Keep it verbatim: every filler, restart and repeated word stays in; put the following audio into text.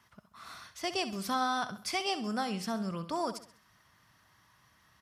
세계 무사, 세계 문화유산으로도